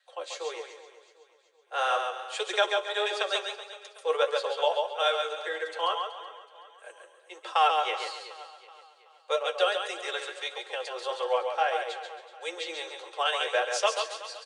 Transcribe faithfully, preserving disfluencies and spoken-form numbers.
Quite sure yet. Um, should the government be doing something? Thought about this a lot over the period of time. In part, yes. But I don't think the Electric Vehicle Council is on the right page, whinging and complaining about subsidies.